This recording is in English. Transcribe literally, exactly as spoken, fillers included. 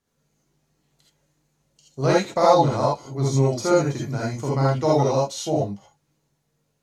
Lake Balmanup was an alternative name for Magdoggalup Swamp.